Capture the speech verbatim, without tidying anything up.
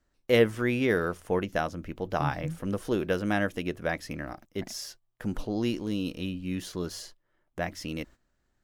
Every year, forty thousand people die mm-hmm. from the flu. It doesn't matter if they get the vaccine or not. It's right. completely a useless vaccine. It,